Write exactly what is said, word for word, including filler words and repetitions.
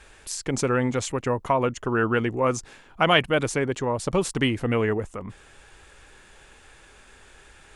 Considering just what your college career really was, I might better say that you are supposed to be familiar with them.